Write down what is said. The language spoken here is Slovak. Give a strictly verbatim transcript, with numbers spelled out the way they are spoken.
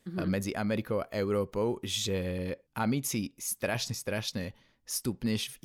mm-hmm. medzi Amerikou a Európou, že amici strašne, strašne stupneš v